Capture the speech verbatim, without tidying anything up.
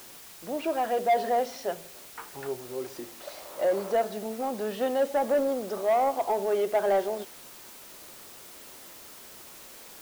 Bonjour Areb Ajresh. Bonjour, bonjour Lucie. Euh, leader du mouvement de jeunesse Abonime Dror, envoyé par l'agence